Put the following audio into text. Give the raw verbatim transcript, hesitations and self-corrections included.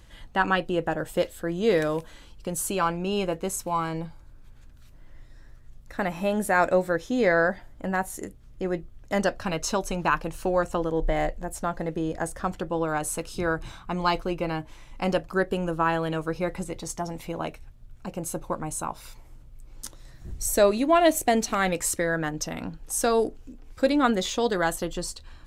that might be a better fit for you. You can see on me that this one kind of hangs out over here, and that's, it, it would end up kind of tilting back and forth a little bit. That's not going to be as comfortable or as secure. I'm likely going to end up gripping the violin over here because it just doesn't feel like I can support myself. So you want to spend time experimenting. So putting on this shoulder rest, I just